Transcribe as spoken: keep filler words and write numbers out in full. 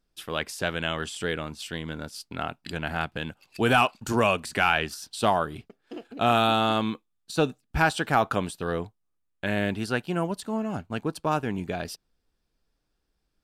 for like seven hours straight on stream, and that's not gonna happen without drugs, guys. Sorry. Um, so Pastor Cal comes through, and he's like, you know, what's going on? Like, what's bothering you guys?